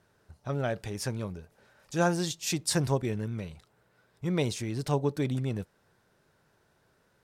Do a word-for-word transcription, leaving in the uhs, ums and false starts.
他们来陪衬用的，就他是去衬托别人的美，因为美学也是透过对立面的。